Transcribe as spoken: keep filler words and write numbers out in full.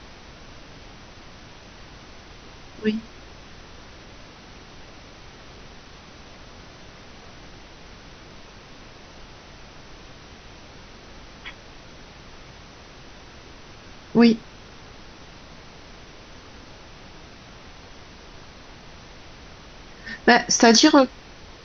Oui. Oui. Bah, c'est-à-dire